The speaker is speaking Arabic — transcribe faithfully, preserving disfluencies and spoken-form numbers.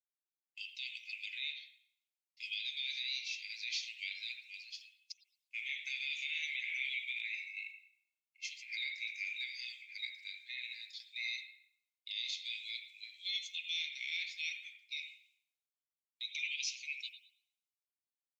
منطقة البريد. طب أنا بقى عايز أعيش، عايز أشرب، عايز آكل، عايز أشرب. فبيبدأ بقى فاهم يحاول بقى يشوف الحاجات اللي اتعلمها والحاجات العلمية اللي هتخليه يعيش بقى وياكل ويفضل بقى يتعايش لغاية ما بتجيله بتجيله بقى سفينة